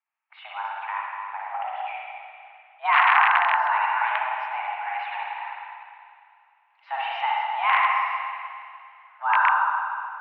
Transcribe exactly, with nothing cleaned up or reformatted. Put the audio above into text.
She lost track of my location. Yeah, it was like, are you in a state of grace right now? So she says, yes. Wow.